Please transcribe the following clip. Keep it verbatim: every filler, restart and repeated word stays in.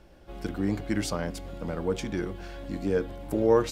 The degree in computer science, no matter what you do, you get four